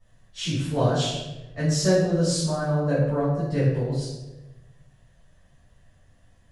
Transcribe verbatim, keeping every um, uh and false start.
She flushed and said with a smile that brought the dimples,